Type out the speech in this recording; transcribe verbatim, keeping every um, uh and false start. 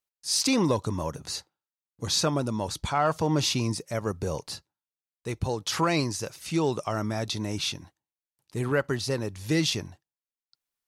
Steam locomotives were some of the most powerful machines ever built. They pulled trains that fueled our imagination. They represented vision,